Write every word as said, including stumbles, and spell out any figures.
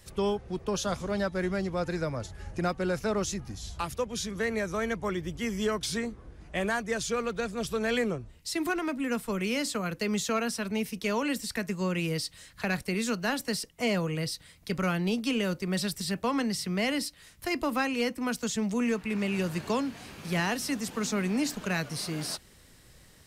Αυτό που τόσα χρόνια περιμένει η πατρίδα μας, την απελευθέρωσή της. Αυτό που συμβαίνει εδώ είναι πολιτική δίωξη ενάντια σε όλο το έθνος των Ελλήνων. Σύμφωνα με πληροφορίες, ο Αρτέμις Ώρας αρνήθηκε όλες τις κατηγορίες, χαρακτηρίζοντάς τις έολες, και προανήγγειλε ότι μέσα στις επόμενες ημέρες θα υποβάλει αίτημα στο Συμβούλιο Πλημελιωδικών για άρση της προσωρινής του κράτησης.